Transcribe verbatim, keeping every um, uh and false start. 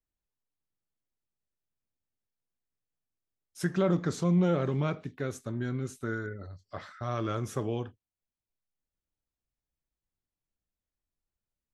Sí, claro que son eh, aromáticas también, este, ajá, le dan sabor.